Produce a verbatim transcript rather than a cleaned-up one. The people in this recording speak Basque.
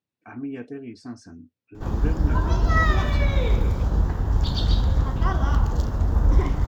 Amillategi izan zen, laurehun metro koadro itsasoan.